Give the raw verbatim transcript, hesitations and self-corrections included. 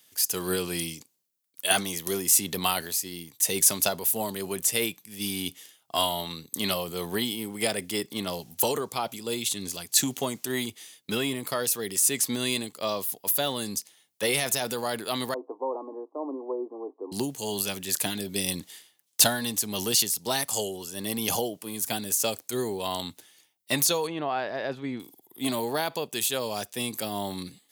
to really, I mean, really see democracy take some type of form. It would take the, um, you know, the re, we got to get, you know, voter populations like two point three million incarcerated, six million uh, f- felons. They have to have the right, I mean, right to vote. I mean, there's so many ways in which the loopholes have just kind of been turned into malicious black holes, and any hope is kind of sucked through. Um, and so, you know, I, as we, you know, wrap up the show, I think, um,